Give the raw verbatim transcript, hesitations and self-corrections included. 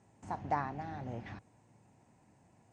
สัปดาห์หน้าเลยค่ะ